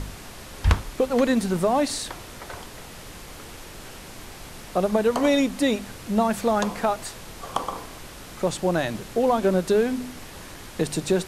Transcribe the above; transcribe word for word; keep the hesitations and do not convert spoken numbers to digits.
Put the wood into the vise, and I've made a really deep knife line cut across one end. All I'm going to do is to just